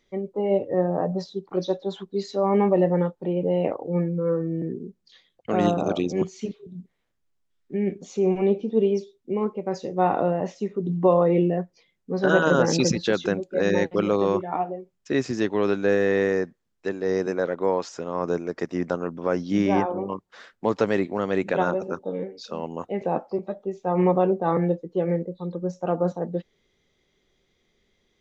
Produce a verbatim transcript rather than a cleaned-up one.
Eh, adesso il progetto su cui sono volevano aprire un, um, Un eh, un enoturismo. seafood, mm, sì, un enoturismo che faceva eh, seafood boil, non so se è Ah, sì, presente sì, questo certo, cibo che è è molto quello... virale. Sì, sì, sì, quello delle, delle, delle aragoste, no? Del- che ti danno il Bravo. bavaglino, molto ameri- Bravo, un'americanata, esattamente. insomma. Esatto, infatti stavamo valutando effettivamente quanto questa roba sarebbe